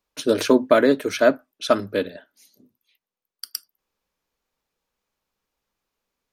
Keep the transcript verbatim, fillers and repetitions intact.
Del seu pare Josep Sampere.